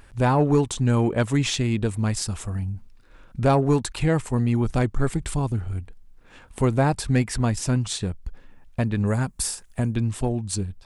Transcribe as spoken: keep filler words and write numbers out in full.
Thou wilt know every shade of my suffering. Thou wilt care for me with thy perfect fatherhood, for that makes my sonship, and enwraps and enfolds it.